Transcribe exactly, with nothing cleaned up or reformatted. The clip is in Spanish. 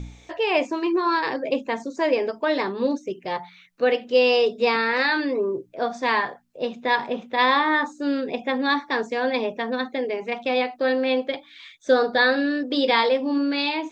Que eso mismo está sucediendo con la música, porque ya, mm, o sea, esta, estas, mm, estas nuevas canciones, estas nuevas tendencias que hay actualmente son tan virales un mes